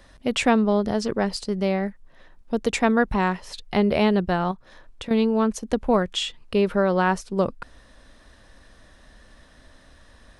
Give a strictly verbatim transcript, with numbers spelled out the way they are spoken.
It trembled as it rested there, but the tremor passed, and Annabel, turning once at the porch, gave her a last look.